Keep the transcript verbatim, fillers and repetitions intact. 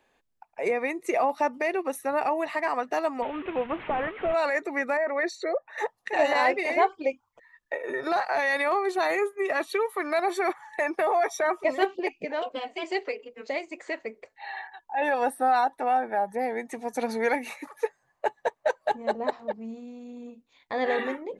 يا بنتي اه خد باله، بس انا اول حاجه عملتها لما قمت ببص عليه بسرعه لقيته بيداير وشه. يعني ايه؟ كسفلك. لا يعني هو مش عايزني اشوف ان انا شوف ان هو شافني. كسفلك كده، كسفك، مش عايز يكسفك. ايوه بس انا قعدت بقى بعدها يا بنتي فتره طويله جدا. يا لهوي. انا لو منك